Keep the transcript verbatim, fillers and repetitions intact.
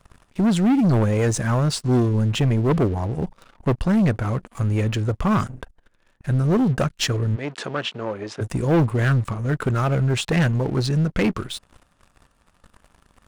He was reading away as Alice, Lulu, and Jimmy Wibblewobble were playing about on the edge of the pond, and the little duck children made so much noise that the old grandfather could not understand what was in the papers.